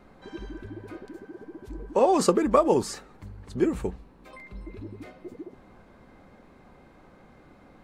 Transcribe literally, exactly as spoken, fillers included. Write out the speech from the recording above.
Oh, so many bubbles. It's beautiful.